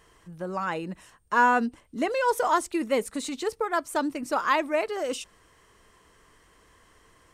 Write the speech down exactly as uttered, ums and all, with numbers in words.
the line. Um, let me also ask you this, because she just brought up something. So I read a